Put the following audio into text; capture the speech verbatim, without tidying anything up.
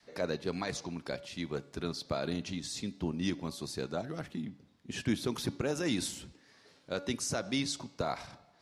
cada dia mais comunicativa, transparente, em sintonia com a sociedade. Eu acho que a instituição que se preza é isso. Ela tem que saber escutar.